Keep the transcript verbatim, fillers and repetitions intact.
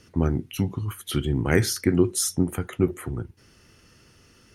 man Zugriff zu den meistgenutzten Verknüpfungen.